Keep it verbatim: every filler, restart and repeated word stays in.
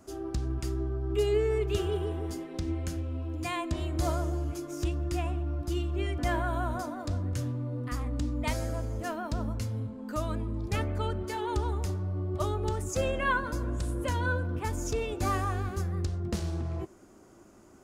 ルリ何をしているの？あんなことこんなこと面白そうかしら。